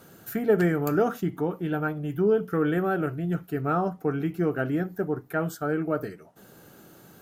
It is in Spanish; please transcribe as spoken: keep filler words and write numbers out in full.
Perfil epidemiológico y la magnitud del problema de los niños quemados por líquido caliente por causa del guatero.